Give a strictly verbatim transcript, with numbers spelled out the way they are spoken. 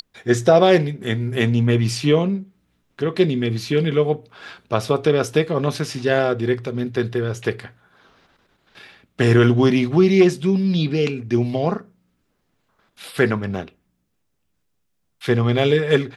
Estaba en, en, en Imevisión, creo que en Imevisión y luego pasó a T V Azteca, o no sé si ya directamente en T V Azteca. Pero el Wiri Wiri es de un nivel de humor fenomenal. Fenomenal. El,